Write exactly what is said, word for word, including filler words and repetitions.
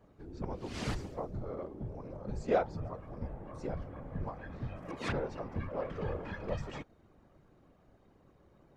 să mă duc să fac un ziar, să fac un ziar mare. Lucru care s-a întâmplat la sfârșit.